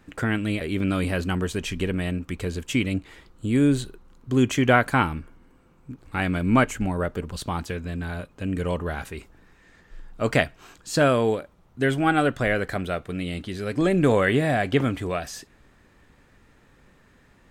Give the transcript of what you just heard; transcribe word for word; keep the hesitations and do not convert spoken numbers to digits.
currently, even though he has numbers that should get him in because of cheating, use blue chew dot com. I am a much more reputable sponsor than uh, than good old Raffy. Okay, so there's one other player that comes up when the Yankees are like, Lindor, yeah, give him to us.